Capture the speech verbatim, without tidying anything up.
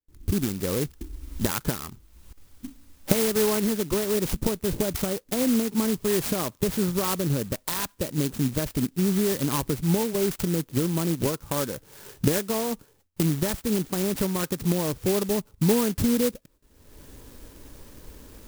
P B and Joey dot com. Hey everyone, here's a great way to support this website and make money for yourself. This is Robinhood, the app that makes investing easier and offers more ways to make your money work harder. Their goal? Investing in financial markets more affordable, more intuitive,